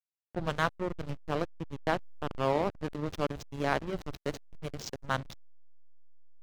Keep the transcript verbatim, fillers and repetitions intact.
És recomanable organitzar l'activitat a raó de dues hores diàries les tres primeres setmanes.